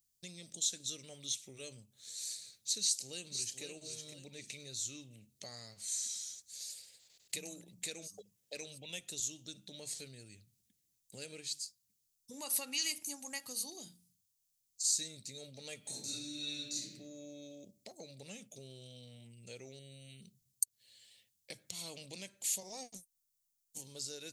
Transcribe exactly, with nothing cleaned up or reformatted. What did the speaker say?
Ninguém me consegue dizer o nome desse programa. Não sei se te lembras, se te que era lembras, um bonequinho azul, pá. Que era, um, que era, um, era um boneco azul dentro de uma família. Lembras-te? Uma família que tinha um boneco azul? Sim, tinha um boneco de tipo. Pá, um boneco. Um, era um. É pá, um boneco que falava, mas era